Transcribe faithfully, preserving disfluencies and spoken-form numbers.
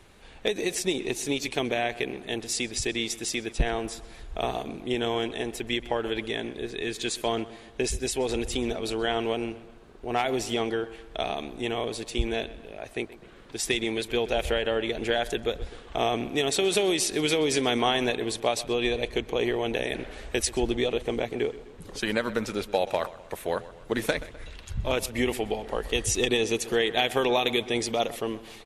It, it's neat. It's neat to come back and, and to see the cities, to see the towns, um, you know, and, and to be a part of it again is, is just fun. This this wasn't a team that was around when when I was younger. Um, you know, it was a team that I think the stadium was built after I'd already gotten drafted. But um, you know, so it was always it was always in my mind that it was a possibility that I could play here one day, and it's cool to be able to come back and do it. So you've never been to this ballpark before. What do you think? Oh, it's a beautiful ballpark. It's it is. It's great. I've heard a lot of good things about it from